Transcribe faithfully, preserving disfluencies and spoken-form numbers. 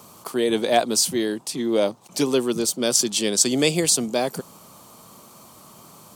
creative atmosphere to uh, deliver this message in. So you may hear some background